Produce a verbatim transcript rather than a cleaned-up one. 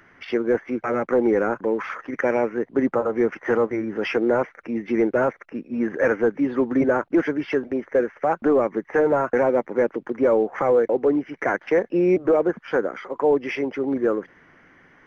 ściągawki pana premiera, bo już kilka razy byli panowie oficerowie i z osiemnastki, i z dziewiętnastki, i z R Z I z Lublina, i oczywiście z ministerstwa. Była wycena, Rada Powiatu podjęła uchwałę o bonifikacie i byłaby sprzedaż, około dziesięć milionów.